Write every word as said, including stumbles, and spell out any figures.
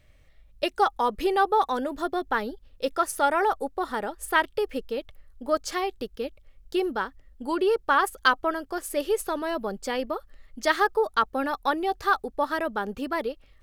ଏକ ଅଭିନବ ଅନୁଭବ ପାଇଁ ଏକ ସରଳ ଉପହାର ସାର୍ଟିଫିକେଟ୍, ଗୋଛାଏ ଟିକେଟ୍, କିମ୍ବା ଗୁଡ଼ିଏ ପାସ୍ ଆପଣଙ୍କ ସେହି ସମୟ ବଞ୍ଚାଇବ, ଯାହାକୁ ଆପଣ ଅନ୍ୟଥା ଉପହାର ବାନ୍ଧିବାରେ